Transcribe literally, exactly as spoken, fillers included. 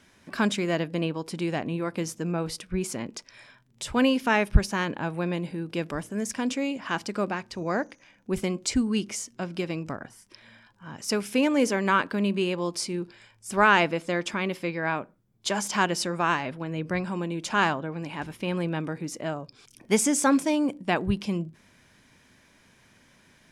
country that have been able to do that. New York is the most recent. twenty-five percent of women who give birth in this country have to go back to work within two weeks of giving birth. Uh, so families are not going to be able to thrive if they're trying to figure out just how to survive when they bring home a new child or when they have a family member who's ill. This is something that we can